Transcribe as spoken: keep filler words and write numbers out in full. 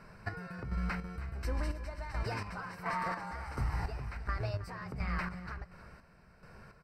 Do we get that? Yeah, boss. Yeah, I'm in charge now. I'm